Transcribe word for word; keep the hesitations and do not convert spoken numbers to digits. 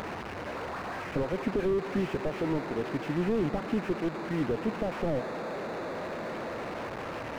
Alors récupérer eau de pluie, c'est pas seulement pour être utilisé, une partie de cette eau de pluie doit de toute façon